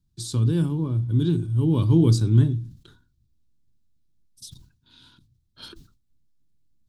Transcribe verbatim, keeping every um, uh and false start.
السعودية هو أمير، هو هو سلمان.